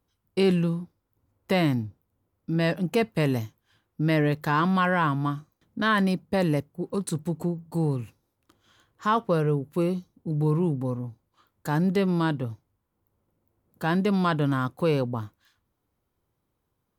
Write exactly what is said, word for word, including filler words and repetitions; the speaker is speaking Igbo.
elu ten nke Pele mere ka a mara ama naanị Pele otu puku goolu. Ha kwere ukwe ugboro ugboro ka ndị mmadụ ka ndị mmadụ na-akụ ịgba